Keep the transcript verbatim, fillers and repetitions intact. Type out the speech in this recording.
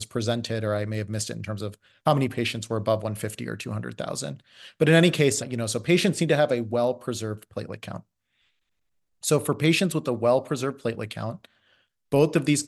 presented, or I may have missed it in terms of how many patients were above one fifty or two hundred thousand. But in any case, you know, so patients need to have a well-preserved platelet count. So for patients with a well-preserved platelet count, both of these